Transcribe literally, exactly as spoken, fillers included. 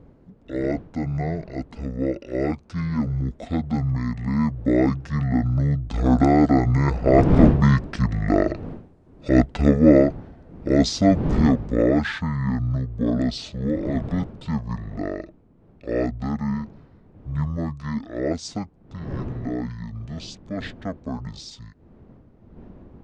ಆತನ ಅಥವಾ ಆಕೆಯ ಮುಖದ ಮೇಲೆ ಬಾಗಿಲನ್ನು ಧಡಾರನೆ ಹಾಕಬೇಕಿಲ್ಲ ಅಥವಾ ಅಸಭ್ಯ ಭಾಷೆಯನ್ನು ಬಳಸುವ ಅಗತ್ಯವಿಲ್ಲ. ಆದರೆ ನಿಮಗೆ ಆಸಕ್ತಿ ಇಲ್ಲ ಎಂದು ಸ್ಪಷ್ಟಪಡಿಸಿ.